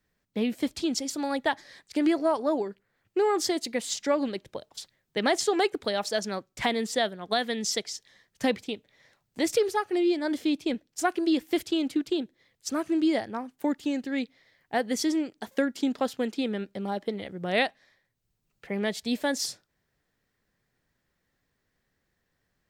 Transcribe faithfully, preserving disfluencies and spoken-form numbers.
maybe fifteen, say something like that. It's going to be a lot lower. New Orleans Saints are going to struggle to make the playoffs. They might still make the playoffs as a ten and seven, eleven and six type of team. This team's not going to be an undefeated team. It's not going to be a fifteen and two team. It's not going to be that, not fourteen and three. Uh, this isn't a thirteen plus win team, in, in my opinion, everybody. Right? Pretty much defense.